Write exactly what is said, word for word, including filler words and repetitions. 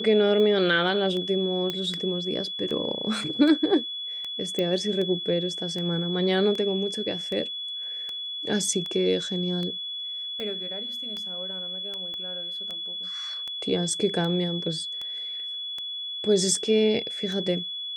que no he dormido nada en las últimos, los últimos días, pero estoy a ver si recupero esta semana. Mañana no tengo mucho que hacer, así que genial. ¿Pero qué horarios tienes ahora? No me queda muy claro eso tampoco. Tía, es que cambian, pues, pues es que, fíjate,